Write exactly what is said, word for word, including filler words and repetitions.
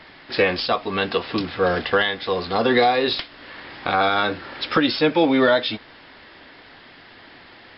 and supplemental food for our tarantulas and other guys. Uh, it's pretty simple. We were actually